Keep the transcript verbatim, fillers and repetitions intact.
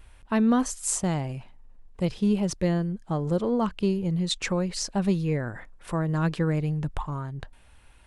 I must say that he has been a little lucky in his choice of a year for inaugurating the pond.